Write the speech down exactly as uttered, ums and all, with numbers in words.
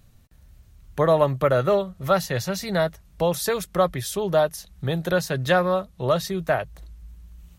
Però l'emperador va ser assassinat pels seus propis soldats mentre assetjava la ciutat.